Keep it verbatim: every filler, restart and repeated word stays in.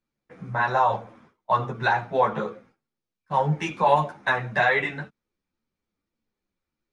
Malau on the Blackwater, County Cork and died in